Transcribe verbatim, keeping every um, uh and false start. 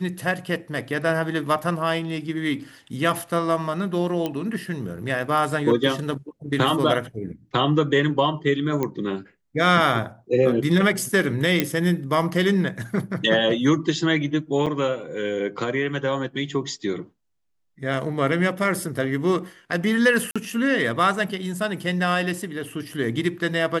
terk etmek ya da böyle vatan hainliği gibi bir yaftalanmanın doğru olduğunu düşünmüyorum. Yani bazen yurt Hocam dışında bulunan birisi tam da olarak söylüyorum. tam da benim bam telime vurdun ha. Ya Evet. dinlemek isterim. Ne? Senin bam telin ne? Ee, yurt dışına gidip orada e, kariyerime devam etmeyi çok istiyorum. Ya umarım yaparsın tabii. Bu ha, birileri suçluyor ya. Bazen ki insanın kendi ailesi bile suçluyor. Gidip de ne yapacak?